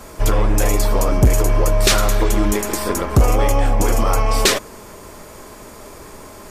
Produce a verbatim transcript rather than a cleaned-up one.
Throw names for a nigga one time for you niggas in the phone with my